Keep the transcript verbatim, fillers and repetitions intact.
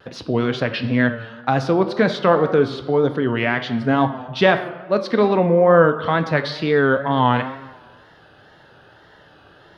spoiler section here. Uh, so let's going to start with those spoiler-free reactions. Now, Jeff, let's get a little more context here on